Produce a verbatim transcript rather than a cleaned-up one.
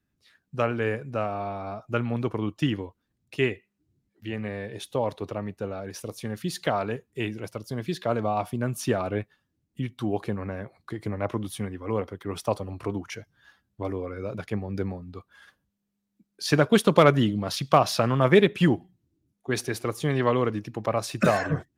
dalle, da, dal mondo produttivo, che viene estorto tramite la estrazione fiscale, e l'estrazione fiscale va a finanziare il tuo che non è, che, che non è produzione di valore, perché lo Stato non produce valore da, da che mondo è mondo. Se da questo paradigma si passa a non avere più queste estrazioni di valore di tipo parassitario